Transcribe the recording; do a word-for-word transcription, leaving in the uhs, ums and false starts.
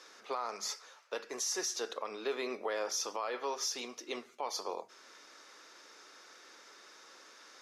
plants that insisted on living where survival seemed impossible.